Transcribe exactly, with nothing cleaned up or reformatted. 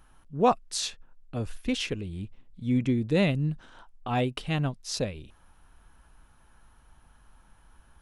What officially you do then, I cannot say.